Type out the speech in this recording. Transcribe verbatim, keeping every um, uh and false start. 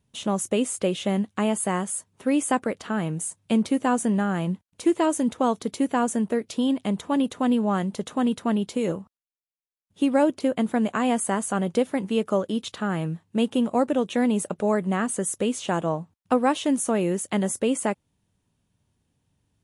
International Space Station I S S three separate times, in two thousand nine, two thousand twelve to two thousand thirteen and twenty twenty-one to twenty twenty-two. He rode to and from the I S S on a different vehicle each time, making orbital journeys aboard NASA's Space Shuttle, a Russian Soyuz and a SpaceX